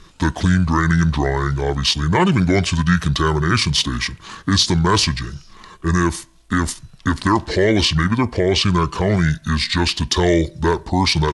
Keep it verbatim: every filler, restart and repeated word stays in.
the clean draining and drying, obviously, not even going through the decontamination station. It's the messaging. And if if if their policy, maybe their policy in that county is just to tell that person that